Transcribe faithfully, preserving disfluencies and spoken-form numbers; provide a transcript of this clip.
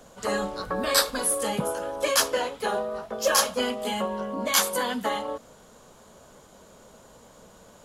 Down, I make mistakes, I get back up, I try again. Next time that